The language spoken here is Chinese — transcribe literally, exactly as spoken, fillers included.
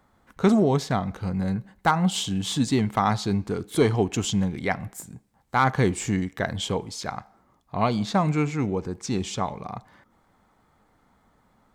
可是我想可能当时事件发生的最后就是那个样子，大家可以去感受一下。好了，以上就是我的介绍啦。